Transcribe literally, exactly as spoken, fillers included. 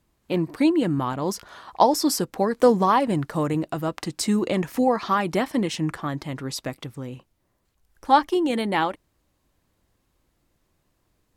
And premium models also support the live encoding of up to two and four high-definition content respectively. Clocking in and out